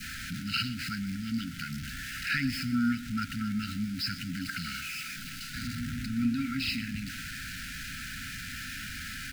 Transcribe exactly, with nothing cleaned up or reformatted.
خوفا ومقتا حيث اللقمة المغموسة بالقلاص. الموضوع وش يعني؟